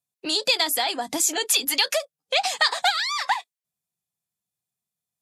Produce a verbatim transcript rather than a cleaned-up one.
見てなさい、私の実力。え、あ、あ